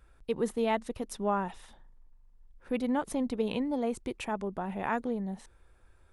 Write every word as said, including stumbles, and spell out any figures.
It was the advocate's wife, who did not seem to be in the least bit troubled by her ugliness.